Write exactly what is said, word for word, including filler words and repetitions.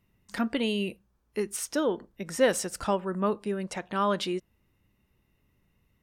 company, it still exists. It's called Remote Viewing Technologies.